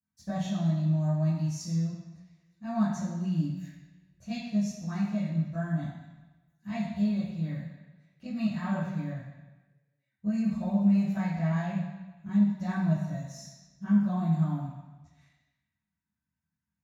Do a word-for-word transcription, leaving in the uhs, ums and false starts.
special anymore, Wendy Sue. I want to leave. Take this blanket and burn it. I hate it here. Get me out of here. Will you hold me if I die? I'm done with this. I'm going home.